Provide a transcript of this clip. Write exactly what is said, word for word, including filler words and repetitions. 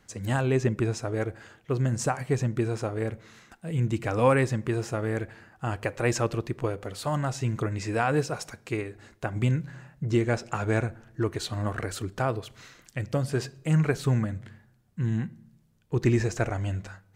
señales, empiezas a ver los mensajes, empiezas a ver indicadores, empiezas a ver uh, que atraes a otro tipo de personas, sincronicidades, hasta que también llegas a ver lo que son los resultados. Entonces, en resumen, mmm, utiliza esta herramienta.